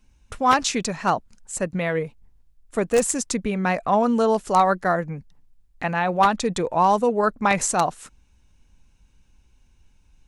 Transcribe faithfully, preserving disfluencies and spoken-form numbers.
"'Want you to help," said Mary, "for this is to be my own little flower garden, and I want to do all the work myself."